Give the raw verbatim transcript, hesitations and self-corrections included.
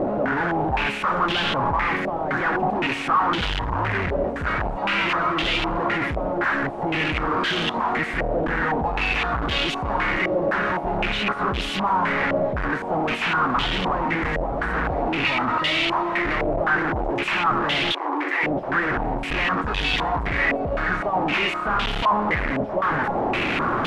Sound like a bonfire, yeah, we do the sound. Every lady looking fine, I see them girl too. It's stepping in the water, it's stepping in the girls and the cheeks with a smile. In the summertime, I be waiting to walk, so baby, I'm back. Nobody with the time back. Who's real? Slam to the drum, cause on this side, phone, that's the drama.